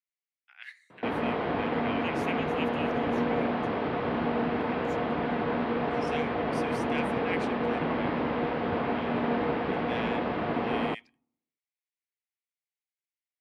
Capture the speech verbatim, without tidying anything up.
I feel like I don't know, like seconds left off this round. Okay, let's see. So, so Stefan actually played a pair. Um, and then he played